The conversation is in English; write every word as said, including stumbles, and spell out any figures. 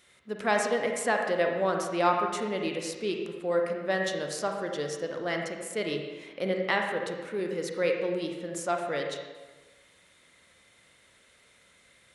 The president accepted at once the opportunity to speak before a convention of suffragists in Atlantic City in an effort to prove his great belief in suffrage.